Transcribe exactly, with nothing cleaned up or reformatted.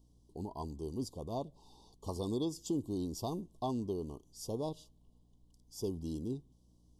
Onu andığımız kadar kazanırız. Çünkü insan andığını sever, sevdiğini